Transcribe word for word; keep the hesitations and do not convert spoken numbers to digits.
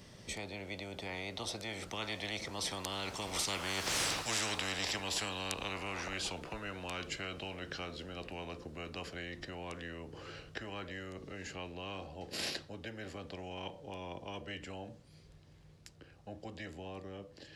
Je fais des vidéos de dans cette vidéo, je parlais de l'équipe nationale. Comme vous savez, aujourd'hui, l'équipe nationale elle va jouer son premier match dans le cadre du éliminatoire de la Coupe d'Afrique qui aura lieu, qui aura lieu, Inch'Allah, en deux mille vingt-trois à Abidjan, en Côte d'Ivoire.